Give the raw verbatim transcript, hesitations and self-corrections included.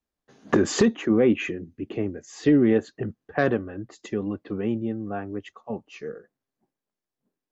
The situation became a serious impediment to Lithuanian language culture.